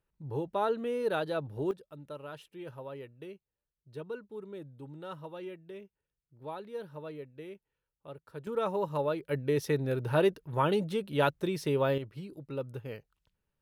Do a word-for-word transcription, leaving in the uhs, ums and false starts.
भोपाल में राजा भोज अंतर्राष्ट्रीय हवाई अड्डे, जबलपुर में दुमना हवाई अड्डे, ग्वालियर हवाई अड्डे और खजुराहो हवाई अड्डे से निर्धारित वाणिज्यिक यात्री सेवाएँ भी उपलब्ध हैं।